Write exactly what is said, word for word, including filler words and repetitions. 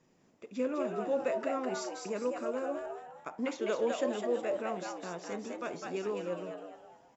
yellow, the whole background is yellow colour lor. Uh, next to the ocean the whole background is uh sandy part is yellow yellow.